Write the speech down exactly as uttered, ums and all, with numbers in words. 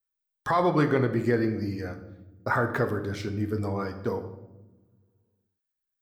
probably going to be getting the, uh, the hardcover edition, even though I don't